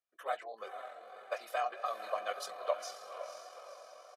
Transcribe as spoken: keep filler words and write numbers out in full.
gradual movement that he found only by noticing the dots.